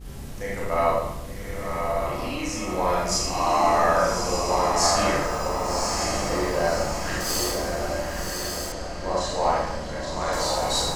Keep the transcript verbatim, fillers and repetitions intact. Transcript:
Think about uh, the easy ones are the ones here. Maybe that, maybe that plus y.